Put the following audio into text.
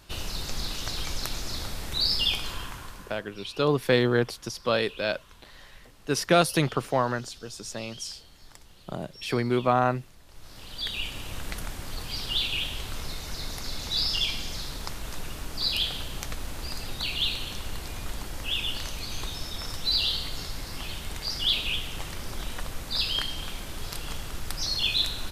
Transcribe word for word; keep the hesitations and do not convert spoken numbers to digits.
Packers are still the favorites despite that disgusting performance versus the Saints. Uh, should we move on?